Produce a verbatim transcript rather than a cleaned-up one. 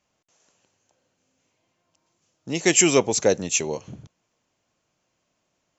не хочу запускать ничего